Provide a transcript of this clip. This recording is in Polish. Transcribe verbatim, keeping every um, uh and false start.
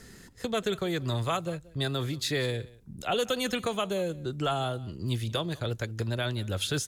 Chyba tylko jedną wadę, mianowicie, ale to nie tylko wadę dla niewidomych, ale tak generalnie dla wszystkich.